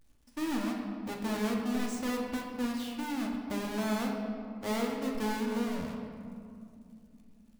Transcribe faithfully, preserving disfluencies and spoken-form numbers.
So, if I ask myself the question, I love everyday life.